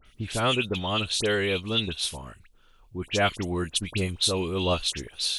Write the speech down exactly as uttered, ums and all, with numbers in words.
he founded the monastery of Lindisfarne, which afterwards became so illustrious.